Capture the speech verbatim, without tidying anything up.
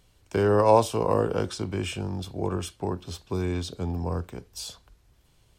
There are also art exhibitions, water sport displays, and markets.